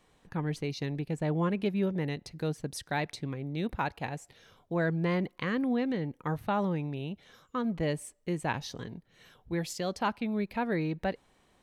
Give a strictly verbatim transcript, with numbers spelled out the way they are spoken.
conversation because I want to give you a minute to go subscribe to my new podcast where men and women are following me on This Is Ashlyn. We're still talking recovery, but